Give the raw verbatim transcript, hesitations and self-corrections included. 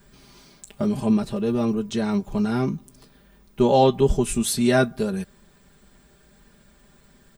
و میخوام مطالبم رو جمع کنم، دعا دو خصوصیت داره.